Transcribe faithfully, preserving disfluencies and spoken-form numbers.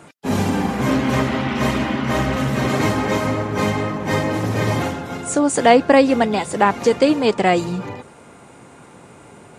សួស្តីប្រិយមិត្តអ្នកស្ដាប់ជាទីមេត្រី